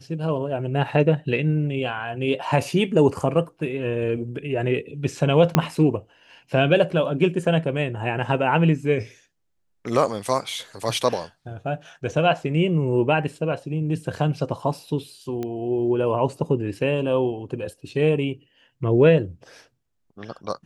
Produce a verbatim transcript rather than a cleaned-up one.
هسيبها والله يعمل معاها حاجة، لأن يعني هسيب لو اتخرجت آه، ب- يعني بالسنوات محسوبة. فما بالك لو أجلت سنة كمان، يعني هبقى عامل إزاي؟ لا، ما ينفعش ما ينفعش طبعا. ف- ده سبع سنين، وبعد السبع سنين لسه خمسة تخصص، و- ولو عاوز تاخد رسالة وتبقى استشاري، موال. لا لا،